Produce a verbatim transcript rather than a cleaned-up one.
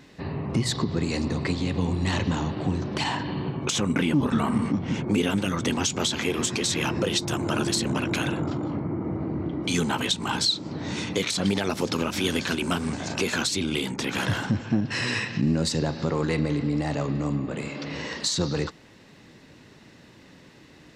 Descubriendo que llevo un arma oculta. Sonríe burlón, mirando a los demás pasajeros que se aprestan para desembarcar. Y una vez más, examina la fotografía de Calimán que Hasil le entregará. No será problema eliminar a un hombre sobre